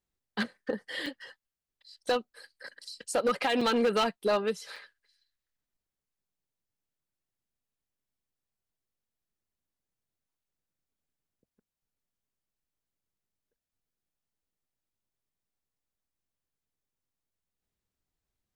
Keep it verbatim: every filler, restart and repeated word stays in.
Ich glaube, das hat noch kein Mann gesagt, glaube ich.